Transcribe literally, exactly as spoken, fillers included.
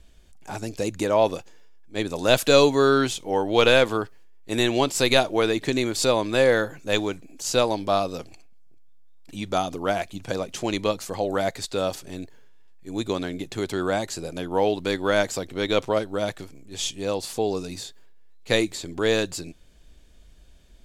I think they'd get all the, maybe the leftovers or whatever. And then once they got where they couldn't even sell them there, they would sell them by the, you buy the rack. You'd pay like twenty bucks for a whole rack of stuff. And we go in there and get two or three racks of that. And they roll the big racks, like a big upright rack of just shelves full of these cakes and breads. And